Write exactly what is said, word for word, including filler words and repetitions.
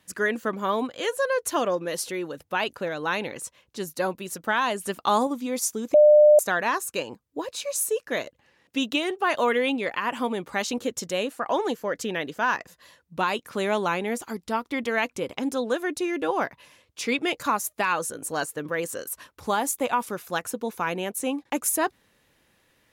Grin from home isn't a total mystery with Bite Clear aligners. Just don't be surprised if all of your sleuthy start asking, what's your secret? Begin by ordering your at-home impression kit today for only fourteen ninety-five. Bite Clear aligners are doctor-directed and delivered to your door. Treatment costs thousands less than braces. Plus, they offer flexible financing, accept